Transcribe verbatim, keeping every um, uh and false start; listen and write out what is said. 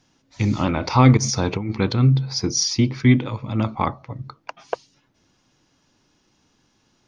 In einer Tageszeitung blätternd sitzt Siegfried auf einer Parkbank.